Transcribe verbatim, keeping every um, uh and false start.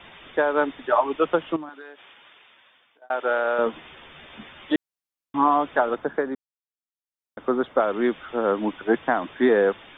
کردم که جواب دو تاش اومده در ها که البته خیلی مرکزش بر روی موسیقی کانتریه